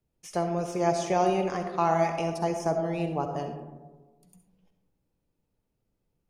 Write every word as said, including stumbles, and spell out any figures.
system was the Australian Ikara anti-submarine weapon.